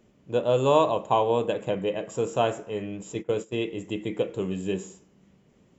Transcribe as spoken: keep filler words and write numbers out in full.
the allure of power that can be exercised in secrecy is difficult to resist